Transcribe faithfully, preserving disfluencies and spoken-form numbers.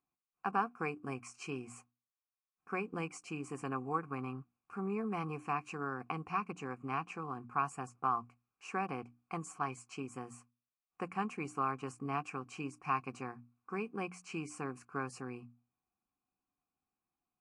About Great Lakes Cheese. Great Lakes Cheese is an award-winning, premier manufacturer and packager of natural and processed bulk, shredded, and sliced cheeses. The country's largest natural cheese packager, Great Lakes Cheese serves grocery,